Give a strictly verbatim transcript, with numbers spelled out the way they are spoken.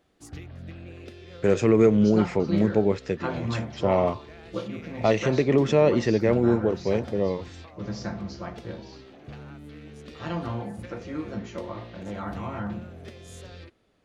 Pero eso lo veo It's muy, not fo- muy clear poco how estético, you macho. might O sea, draw what you can hay gente expect que lo usa y se le queda muy buen cuerpo, ¿eh? Pero with a sentence like this. I don't know if a few of them show up and they aren't armed.